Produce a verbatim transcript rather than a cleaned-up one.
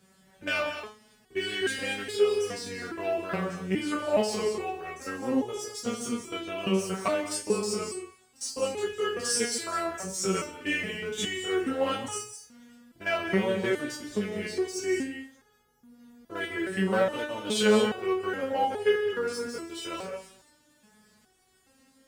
Now, video standard cells, these are gold rounds, and these are also gold rounds. They're a little less expensive, but they're high explosive Splinter thirty-six rounds instead of being the G thirty-ones. Now, the only difference between these, you'll see right here. If you right click on the shell, it'll bring up all the characteristics of the shell.